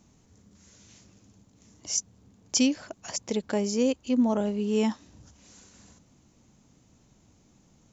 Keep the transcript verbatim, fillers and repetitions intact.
стих о стрекозе и муравье